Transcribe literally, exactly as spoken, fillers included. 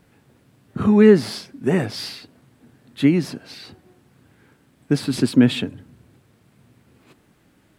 Who is this Jesus? This was his mission.